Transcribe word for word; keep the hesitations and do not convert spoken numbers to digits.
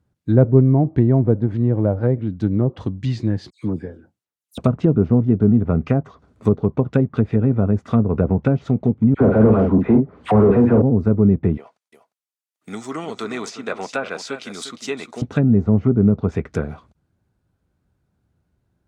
L'abonnement payant va devenir la règle de notre business model. À partir de janvier deux mille vingt-quatre, votre portail préféré va restreindre davantage son contenu à valeur ajoutée en le réservant aux abonnés payants. Nous voulons en donner aussi davantage à ceux qui nous soutiennent et comprennent les enjeux de notre secteur.